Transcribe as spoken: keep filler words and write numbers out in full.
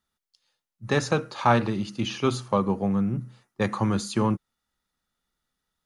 Deshalb teile ich die Schlussfolgerungen der Kommission.